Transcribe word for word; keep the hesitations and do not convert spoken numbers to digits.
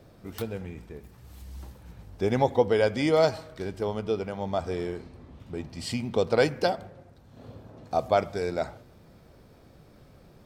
Instrucción del Ministerio. Tenemos cooperativas, que en este momento tenemos más de veinticinco, treinta, aparte de las